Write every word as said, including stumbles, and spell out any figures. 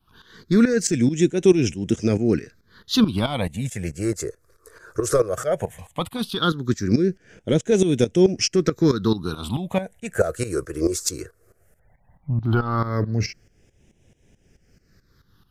являются люди, которые ждут их на воле. Семья, родители, дети. Руслан Вахапов в подкасте «Азбука тюрьмы» рассказывает о том, что такое долгая разлука и как ее перенести. Для мужчин